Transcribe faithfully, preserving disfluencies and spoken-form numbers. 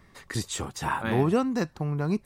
그렇죠. 자, 네. 노 전 대통령이